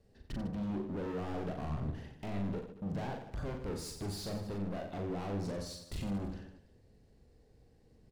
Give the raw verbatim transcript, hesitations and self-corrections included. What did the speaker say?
to be relied on. And that purpose is something that allows us to